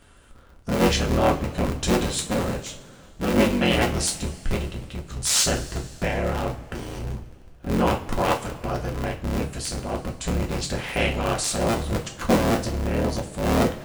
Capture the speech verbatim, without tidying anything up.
And we shall not become too discouraged that we may have the stupidity to consent to bear our being, and not profit by the magnificent opportunities to hang ourselves which cords and nails afford.